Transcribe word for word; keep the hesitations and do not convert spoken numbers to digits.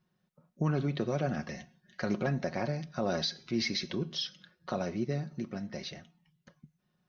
Una lluitadora nata, que li planta cara a les vicissituds que la vida li planteja.